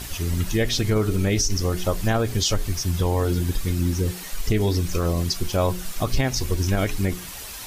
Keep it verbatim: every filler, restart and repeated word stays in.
If you actually go to the Mason's workshop, now they're constructing some doors in between these uh, tables and thrones, which I'll I'll cancel because now I can make